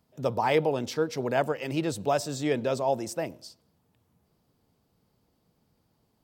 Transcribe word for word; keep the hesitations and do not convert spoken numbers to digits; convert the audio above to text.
the Bible and church or whatever, and he just blesses you and does all these things.